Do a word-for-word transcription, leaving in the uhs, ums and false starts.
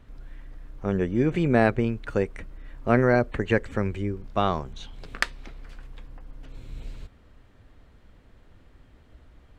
Under U V mapping, click Unwrap Project from View Bounds.